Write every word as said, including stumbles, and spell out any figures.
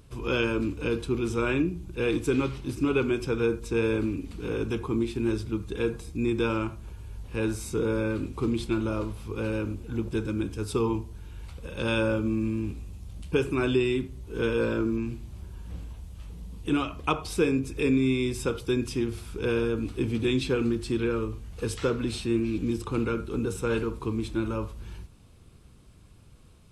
Um, uh, to resign. Uh, it's, a not, it's not a matter that um, uh, the Commission has looked at, neither has uh, Commissioner Love um, looked at the matter. So, um, personally, um, you know, absent any substantive um, evidential material establishing misconduct on the side of Commissioner Love,